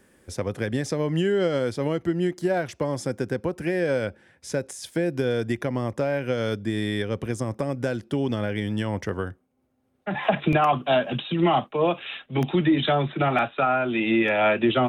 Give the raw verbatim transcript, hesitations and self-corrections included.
Ça va très bien. Ça va mieux, euh, ça va un peu mieux qu'hier, je pense. Tu n'étais pas très euh, satisfait de, des commentaires euh, des représentants d'Alto dans la réunion, Trevor. Non, euh, absolument pas. Beaucoup des gens aussi dans la salle et euh, des gens